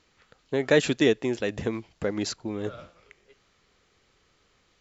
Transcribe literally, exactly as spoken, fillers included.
then guys shooting at things like damn primary school man